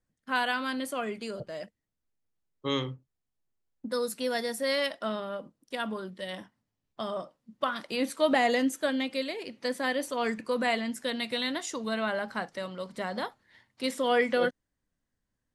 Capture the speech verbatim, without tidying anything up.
खारा माने सॉल्टी होता है। हम्म। तो उसकी वजह से आ, क्या बोलते हैं, अ, पा- इसको बैलेंस करने के लिए, इतने सारे सॉल्ट को बैलेंस करने के लिए ना शुगर वाला खाते हैं हम लोग ज्यादा, कि सॉल्ट और